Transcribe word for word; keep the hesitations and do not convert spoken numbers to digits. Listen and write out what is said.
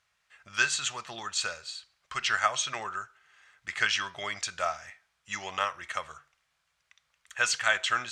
This is what the Lord says. Put your house in order, because you are going to die. You will not recover. Hezekiah turned